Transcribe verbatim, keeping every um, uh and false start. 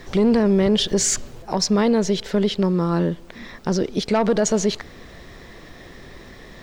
Blinder Mensch ist aus meiner Sicht völlig normal. Also ich glaube, dass er sich